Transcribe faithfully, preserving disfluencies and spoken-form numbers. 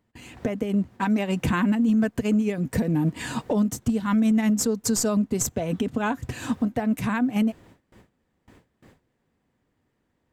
bei den Amerikanern immer trainieren können. Und die haben ihnen sozusagen das beigebracht. Und dann kam eine